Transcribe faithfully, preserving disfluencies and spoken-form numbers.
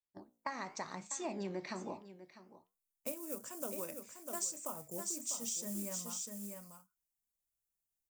大闸蟹，你有没有看过？你有没有看过？哎，我有看到过，但是法国会吃生腌吗？生腌吗？